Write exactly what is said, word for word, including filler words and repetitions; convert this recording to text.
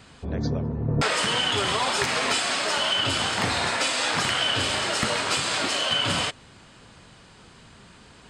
Next level.